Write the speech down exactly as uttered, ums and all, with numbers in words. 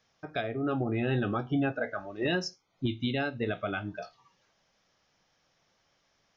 a caer una moneda en la máquina tragamonedas y tira de la palanca.